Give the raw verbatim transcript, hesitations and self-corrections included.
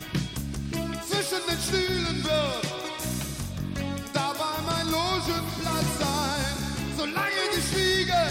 Zwischen den Stühlen wird dabei mein Logenplatz sein, solange die Schwiege